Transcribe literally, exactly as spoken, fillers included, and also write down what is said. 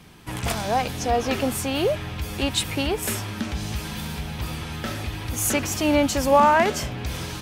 All right, so as you can see, each piece is sixteen inches wide.